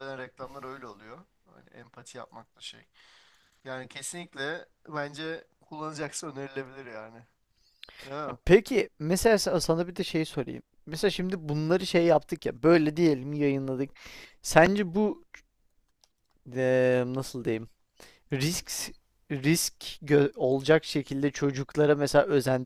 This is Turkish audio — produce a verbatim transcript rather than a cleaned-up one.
reklamlar öyle oluyor. Hani empati yapmak da şey. Yani kesinlikle bence kullanacaksa önerilebilir yani. Ya. Peki mesela sa- sana bir de şey sorayım. Mesela şimdi bunları şey yaptık ya, böyle diyelim yayınladık. Sence bu eee, nasıl diyeyim? Risk risk gö- olacak şekilde çocuklara mesela özen